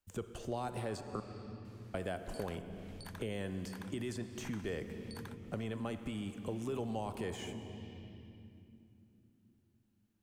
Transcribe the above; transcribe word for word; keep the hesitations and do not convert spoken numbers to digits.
the plot has earned by that point, and it isn't too big. I mean, it might be a little mawkish,